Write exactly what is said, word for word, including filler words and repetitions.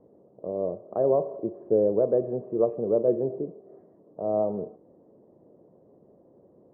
Uh, I L O F, it's a web agency, Russian web agency. Um,